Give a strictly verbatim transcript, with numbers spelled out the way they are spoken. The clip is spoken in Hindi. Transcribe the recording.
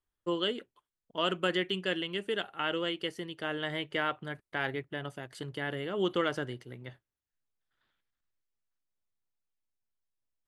हो गई। और बजटिंग कर लेंगे, फिर आरओआई कैसे निकालना है, क्या अपना टारगेट प्लान ऑफ एक्शन क्या रहेगा, वो थोड़ा सा देख लेंगे।